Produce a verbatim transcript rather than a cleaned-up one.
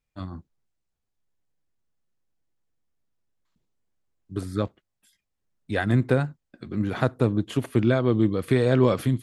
اه بالظبط. يعني انت مش- حتى بتشوف في اللعبه بيبقى فيه عيال واقفين